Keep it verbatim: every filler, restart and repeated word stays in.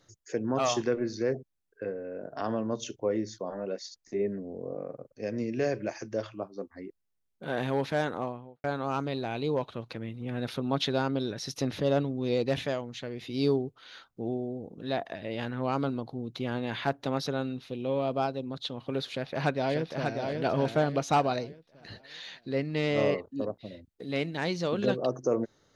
في الماتش اه ده بالذات آه، عمل ماتش كويس وعمل اسيستين ويعني لعب لحد اخر لحظه الحقيقه. آه، هو فعلا اه هو فعلا اه عامل اللي عليه واكتر كمان، يعني في الماتش ده عامل اسيستنت فعلا ودافع ومش عارف ايه و... و... لا يعني هو عمل مجهود، يعني حتى مثلا في اللي هو بعد الماتش ما خلص مش عارف ايه قعد يعيط، آه لا هو فعلا بس صعب عليا. لان اه بصراحه لان عايز اقول جاب لك، اكتر من